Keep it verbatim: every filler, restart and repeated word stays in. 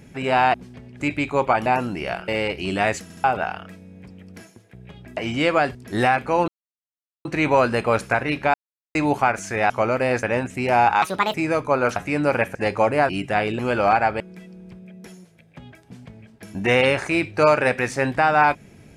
típico Palandia eh, y la espada. Y lleva la Country Ball de Costa Rica dibujarse a colores de referencia a su parecido con los haciendo referencia de Corea y Tailandia árabe. De Egipto representada